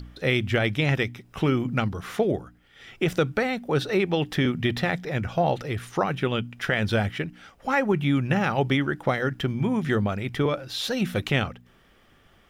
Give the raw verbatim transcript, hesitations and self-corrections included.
a gigantic clue number four. If the bank was able to detect and halt a fraudulent transaction, why would you now be required to move your money to a safe account?